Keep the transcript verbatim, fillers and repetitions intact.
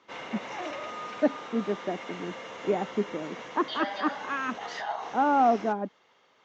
He just texted me. Yeah, she says. Oh, God.